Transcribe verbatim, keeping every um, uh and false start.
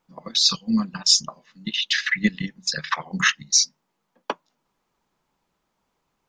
Äußerungen lassen auf nicht viel Lebenserfahrung schließen.